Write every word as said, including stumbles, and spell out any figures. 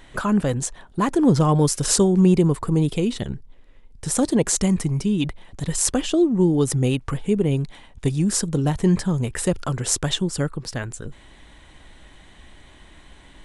convents, Latin was almost the sole medium of communication, to such an extent indeed that a special rule was made prohibiting the use of the Latin tongue except under special circumstances.